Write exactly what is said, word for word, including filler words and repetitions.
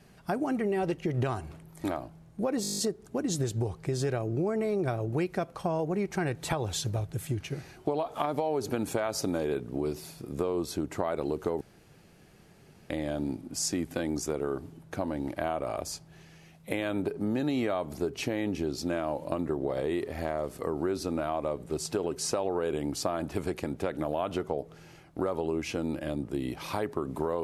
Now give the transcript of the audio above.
I wonder now that you're done. No. What is it? What is this book? Is it a warning, a wake-up call? What are you trying to tell us about the future? Well, I've always been fascinated with those who try to look over and see things that are coming at us. And many of the changes now underway have arisen out of the still accelerating scientific and technological revolution and the hyper-growth